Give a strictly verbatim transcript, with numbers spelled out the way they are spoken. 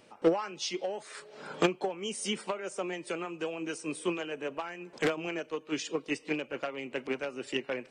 on și off în comisii, fără să menționăm de unde sunt sumele de bani, rămâne totuși o chestiune pe care o interpretează fiecare.